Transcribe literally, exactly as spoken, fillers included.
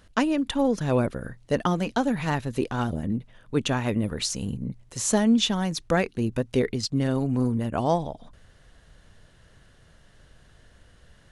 I am told, however, that on the other half of the island, which I have never seen, the sun shines brightly, but there is no moon at all.